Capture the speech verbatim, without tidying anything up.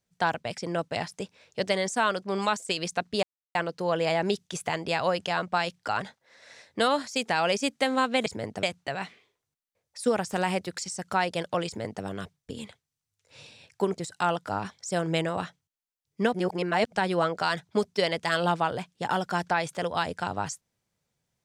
tarpeeksi nopeasti, joten en saanut mun massiivista pianotuolia ja mikkiständiä oikeaan paikkaan. No, sitä oli sitten vaan vedettävä. Suorassa lähetyksessä kaiken olisi mentävä nappiin. Kun lähetys alkaa, se on menoa. No, niin mä tajuankaan, mut työnnetään lavalle ja alkaa taisteluaikaa vasta.